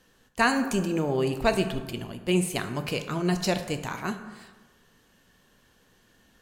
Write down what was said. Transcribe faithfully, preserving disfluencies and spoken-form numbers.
Tanti di noi, quasi tutti noi, pensiamo che a una certa età